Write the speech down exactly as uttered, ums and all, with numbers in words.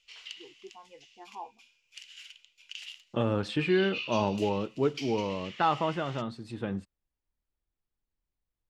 有这方面的偏好吗？呃，其实呃，我我我大方向上是计算机，